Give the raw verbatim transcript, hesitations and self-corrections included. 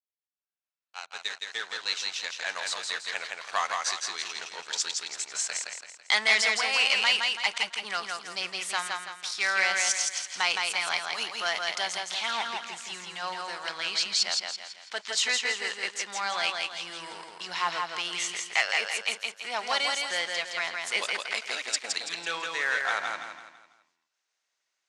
Uh, but their, their, their relationship and also their kind of, kind of chronic situation of oversleeping is the same. And there's, there's a way, it might, it might, I think, you know, maybe some purist might say, like, wait, but it doesn't count because you know the relationship. But the truth is, it's more like you you have a base. Yeah, what is the difference? I feel like it's because you know their... Um,